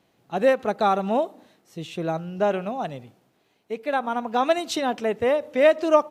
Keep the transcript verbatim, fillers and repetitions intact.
అదే ప్రకారము శిష్యులందరూ అనిరి. ఇక్కడ మనం గమనించినట్లయితే పేతురు